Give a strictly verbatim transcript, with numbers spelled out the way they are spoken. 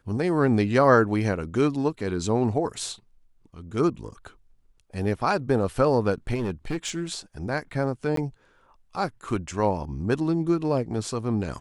When they were in the yard, we had a good look at his own horse. A good look. And if I'd been a fellow that painted pictures and that kind of thing, I could draw a middlin' good likeness of him now.